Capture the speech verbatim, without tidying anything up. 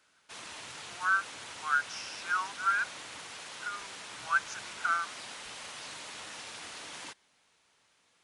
or our children who want to become